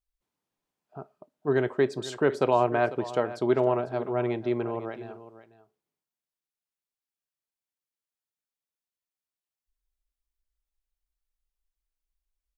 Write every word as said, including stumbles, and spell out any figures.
uh, we're going to create some scripts that will automatically start it, so we don't want to have it running in daemon mode right now.